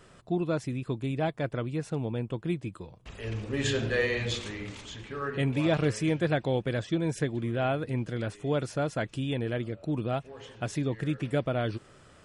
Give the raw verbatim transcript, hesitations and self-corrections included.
Kurdasi dijo que Irak atraviesa un momento crítico. En días recientes, la cooperación en seguridad entre las fuerzas aquí en el área kurda ha sido crítica para ayudar